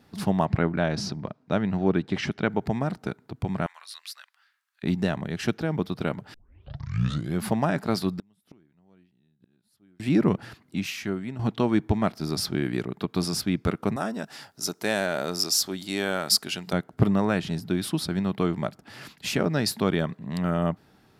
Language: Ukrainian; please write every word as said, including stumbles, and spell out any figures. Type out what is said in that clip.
Фома проявляє себе. Да? Він говорить, якщо треба померти, то помремо разом з ним. Йдемо. Якщо треба, то треба. Фома якраз демонструє, він говорить свою віру, і що він готовий померти за свою віру. Тобто за свої переконання, за те, за своє, скажімо так, приналежність до Ісуса, він готовий вмерти. Ще одна історія